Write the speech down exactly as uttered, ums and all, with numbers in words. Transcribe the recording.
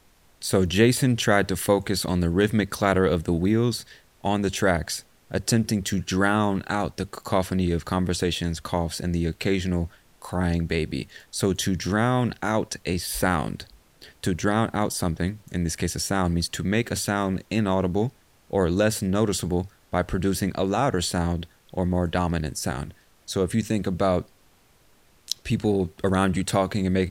So Jason tried to focus on the rhythmic clatter of the wheels on the tracks, attempting to drown out the cacophony of conversations, coughs, and the occasional crying baby. So to drown out a sound, to drown out something, in this case a sound, means to make a sound inaudible or less noticeable by producing a louder sound or more dominant sound. So if you think about people around you talking and making